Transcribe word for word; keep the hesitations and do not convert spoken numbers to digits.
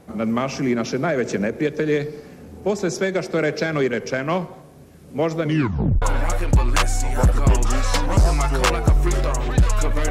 nadmašili naše najveće neprijatelje. Posle svega što je rečeno i rečeno, možda nije...